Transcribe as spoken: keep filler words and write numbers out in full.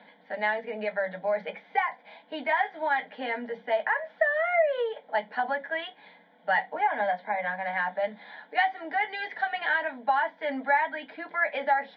So now he's going to give her a divorce, except he does want Kim to say, I'm sorry, like publicly, but we all know that's probably not going to happen. We got some good news coming out of Boston. Bradley Cooper is our